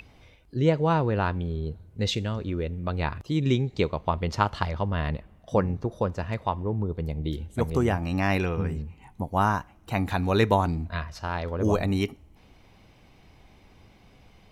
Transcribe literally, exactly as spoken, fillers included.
เรียกว่าเวลามี national event บางอย่างที่ลิงก์เกี่ยวกับความเป็นชาติไทยเข้ามาเนี่ยคนทุกคนจะให้ความร่วมมือเป็นอย่างดียกตัวอย่างง่ายๆเลยบอกว่าแข่งขันวอลเลย์บอลอ่าใช่วอลเลย์บอลอันนี้